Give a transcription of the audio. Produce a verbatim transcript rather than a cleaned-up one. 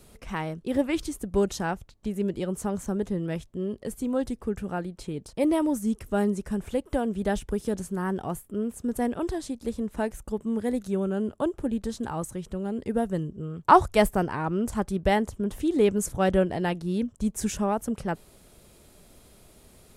Okay. Ihre wichtigste Botschaft, die sie mit ihren Songs vermitteln möchten, ist die Multikulturalität. In der Musik wollen sie Konflikte und Widersprüche des Nahen Ostens mit seinen unterschiedlichen Volksgruppen, Religionen und politischen Ausrichtungen überwinden. Auch gestern Abend hat die Band mit viel Lebensfreude und Energie die Zuschauer zum Klatschen